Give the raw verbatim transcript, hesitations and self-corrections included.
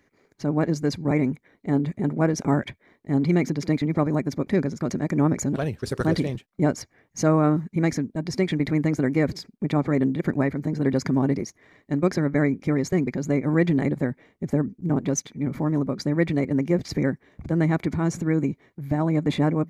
So what is this writing, and and what is art? And he makes a distinction. You probably like this book too because it's got some economics in it. Plenty, reciprocal exchange. Yes. So uh, he makes a, a distinction between things that are gifts, which operate in a different way from things that are just commodities. And books are a very curious thing because they originate, if they're if they're not just you know formula books, they originate in the gift sphere. But then they have to pass through the valley of the shadow of